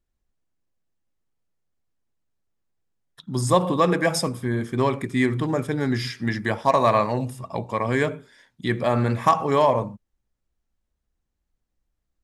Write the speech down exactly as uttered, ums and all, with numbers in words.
بالظبط، وده اللي بيحصل في في دول كتير. طول ما الفيلم مش مش بيحرض على العنف او كراهية، يبقى من حقه يعرض.